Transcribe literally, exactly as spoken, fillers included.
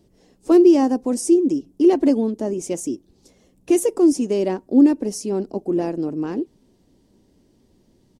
Fue enviada por Cindy y la pregunta dice así: ¿qué se considera una presión ocular normal?